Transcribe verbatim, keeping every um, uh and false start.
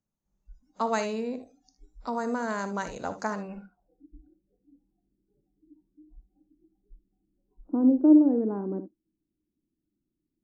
เอาไว้เอาไว้มาใหม่แล้วกันตอนนี้ก็เลยเวลามา